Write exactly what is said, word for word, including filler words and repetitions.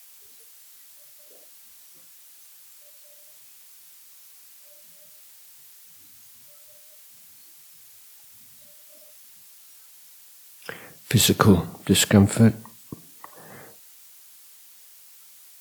Physical discomfort